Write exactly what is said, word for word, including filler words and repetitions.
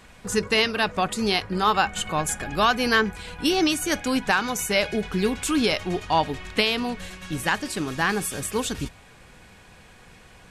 septembra počinje nova školska godina i emisija Tu i tamo se uključuje u ovu temu i zato ćemo danas slušati